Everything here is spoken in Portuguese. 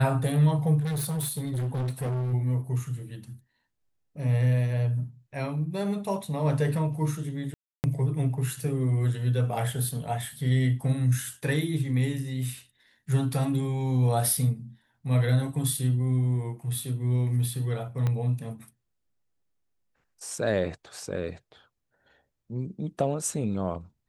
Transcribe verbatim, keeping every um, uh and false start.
Ah, tem uma compreensão sim de quanto que é o meu custo de vida. É, é, um- não é muito alto não, até que é um custo de vida, um, cu- um custo de vida baixo, assim. Acho que com uns três meses juntando assim uma grana eu consigo consigo me segurar por um bom tempo. Certo, certo. En- Então, assim, ó.